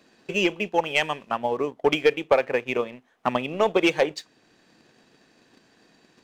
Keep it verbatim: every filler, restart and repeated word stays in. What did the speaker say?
எப்படி போகணும்? ஏன் மேம் நம்ம ஒரு கொடி கட்டி பறக்கிற ஹீரோயின், நம்ம இன்னும் பெரிய ஹைட்ஸ்